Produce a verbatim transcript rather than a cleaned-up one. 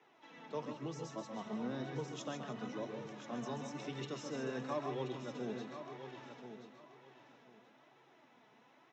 Doch, ich muss das was machen, ne? Ich muss eine Steinkante droppen. Ansonsten kriege ich das äh, Cargo-Roll nicht mehr tot.